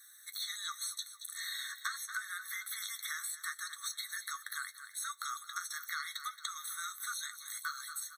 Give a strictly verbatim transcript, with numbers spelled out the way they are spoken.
Guide und Dafür versöhnlich eins.